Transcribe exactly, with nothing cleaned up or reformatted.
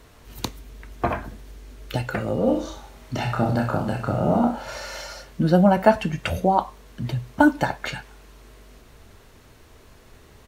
D'accord, d'accord, d'accord, d'accord. Nous avons la carte du trois de Pentacle.